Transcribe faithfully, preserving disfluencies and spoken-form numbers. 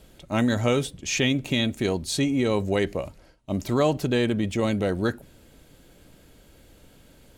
I'm your host, Shane Canfield, C E O of W E P A. I'm thrilled today to be joined by Rick